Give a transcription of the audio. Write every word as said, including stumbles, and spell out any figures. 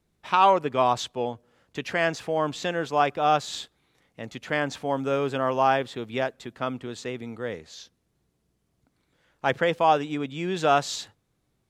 power of the gospel to transform sinners like us and to transform those in our lives who have yet to come to a saving grace. I pray, Father, that you would use us